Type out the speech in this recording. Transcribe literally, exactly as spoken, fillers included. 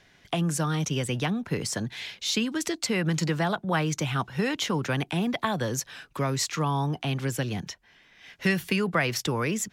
Anxiety as a young person, she was determined to develop ways to help her children and others grow strong and resilient. Her Feel Brave stories,